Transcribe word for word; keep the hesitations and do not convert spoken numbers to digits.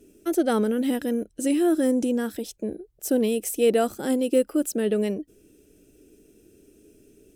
Werte Damen und Herren, Sie hören die Nachrichten. Zunächst jedoch einige Kurzmeldungen.